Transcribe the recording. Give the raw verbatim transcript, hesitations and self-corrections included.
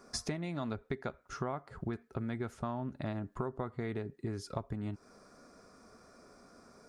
Standing on the pickup truck with a megaphone and propagated his opinion.